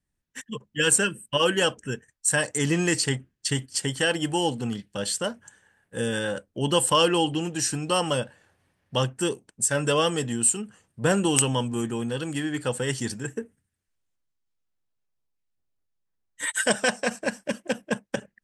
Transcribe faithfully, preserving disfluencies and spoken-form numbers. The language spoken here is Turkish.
Ya sen faul yaptı. Sen elinle çek, çek, çeker gibi oldun ilk başta. Ee, o da faul olduğunu düşündü ama baktı sen devam ediyorsun. Ben de o zaman böyle oynarım gibi bir kafaya girdi.